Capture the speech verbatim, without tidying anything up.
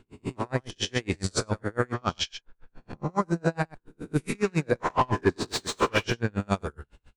he likes to shake himself very much. More than that, the feeling that prompted this expression in another